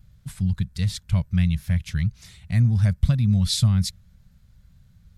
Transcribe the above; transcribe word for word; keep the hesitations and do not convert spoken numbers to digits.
look at desktop manufacturing, and we'll have plenty more science